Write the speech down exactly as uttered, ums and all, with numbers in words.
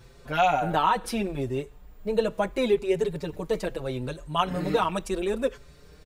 இந்த ஆட்சியின் மீது நீங்கள் பட்டியலிட்டு எதிர்க்கட்சிகள் குற்றச்சாட்டு வையுங்கள். மாண்புமிகு அமைச்சரிலிருந்து